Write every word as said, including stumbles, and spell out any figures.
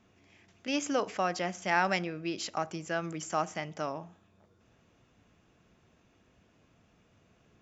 please look for Jasiah when you reach Autism Resource Centre